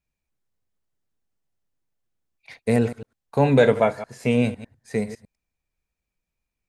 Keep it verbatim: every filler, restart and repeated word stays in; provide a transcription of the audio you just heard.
El Cumberbatch, sí, sí, sí.